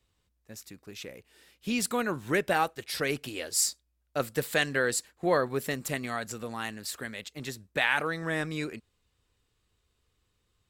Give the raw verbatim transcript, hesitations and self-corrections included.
That's too cliche. He's going to rip out the tracheas of defenders who are within ten yards of the line of scrimmage and just battering ram you.